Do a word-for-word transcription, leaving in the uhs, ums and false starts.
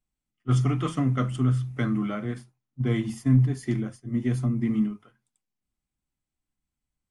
Los frutos son cápsulas pendulares, dehiscentes y las semillas son diminutas.